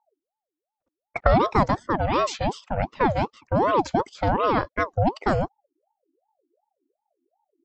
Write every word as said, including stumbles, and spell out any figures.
კარი გადახურულია შეისრული თაღით, რომლის მოქცეულია აგურით გამო.